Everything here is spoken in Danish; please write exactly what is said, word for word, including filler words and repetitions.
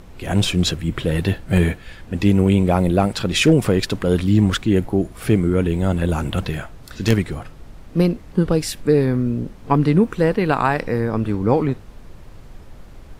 gerne synes, at vi er platte. Øh, men det er nu engang en lang tradition for Ekstra Bladet lige måske at gå fem øre længere end alle andre der. Så det har vi gjort. Men Knud Brix, øh, om det er nu platte eller ej, øh, om det er ulovligt,